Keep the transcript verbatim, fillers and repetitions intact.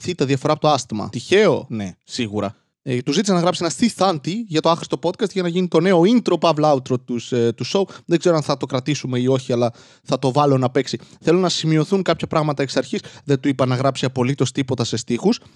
θήτα διαφορά από το άστμα. Τυχαίο? Ναι, σίγουρα. Ε, του ζήτησα να γράψει ένα στιθάντι για το άχρηστο podcast για να γίνει το νέο intro παύλα outro του, ε, του show. Δεν ξέρω αν θα το κρατήσουμε ή όχι, αλλά θα το βάλω να παίξει. Θέλω να σημειωθούν κάποια πράγματα εξ αρχής. Δεν του είπα να γράψει απολύτως τίποτα σε στίχους.